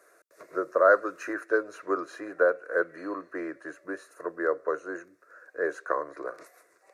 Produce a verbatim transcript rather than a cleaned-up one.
The tribal chieftains will see that and you'll be dismissed from your position as councillor.